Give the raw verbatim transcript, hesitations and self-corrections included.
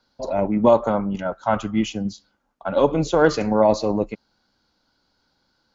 Uh, we welcome, you know, contributions on open source, and we're also looking